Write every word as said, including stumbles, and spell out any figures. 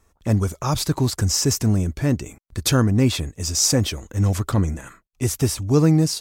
And with obstacles consistently impending, determination is essential in overcoming them. It's this willingness